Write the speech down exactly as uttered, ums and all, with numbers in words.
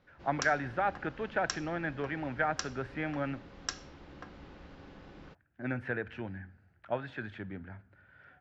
am realizat că tot ceea ce noi ne dorim în viață găsim în, în înțelepciune. Auziți ce zice Biblia?